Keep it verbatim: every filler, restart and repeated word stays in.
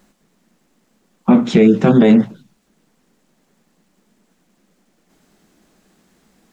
Ok, também.